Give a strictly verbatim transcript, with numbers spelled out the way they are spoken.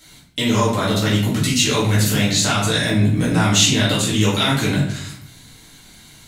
in Europa, dat wij die competitie ook met de Verenigde Staten en met name China, dat we die ook aankunnen.